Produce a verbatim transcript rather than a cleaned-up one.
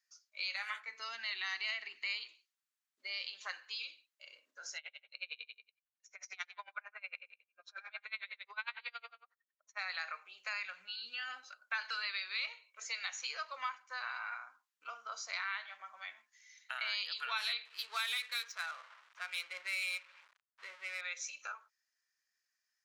era más que todo en el área de retail, de infantil, eh, entonces eh, se hacían compras de, no solamente de vestuario, o sea, de la ropita de los niños, tanto de bebé recién nacido como hasta los doce años más o menos. Ah, eh, ya, igual, pero... el, igual el calzado, también desde, desde bebecito